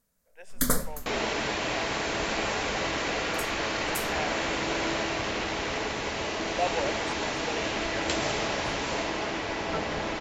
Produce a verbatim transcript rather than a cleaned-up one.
This is the phone. Level of responsibility.